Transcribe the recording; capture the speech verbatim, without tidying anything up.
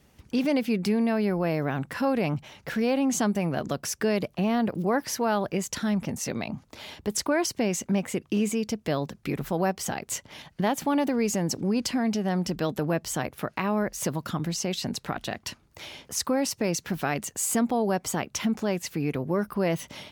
Even if you do know your way around coding, creating something that looks good and works well is time-consuming. But Squarespace makes it easy to build beautiful websites. That's one of the reasons we turn to them to build the website for our Civil Conversations project. Squarespace provides simple website templates for you to work with,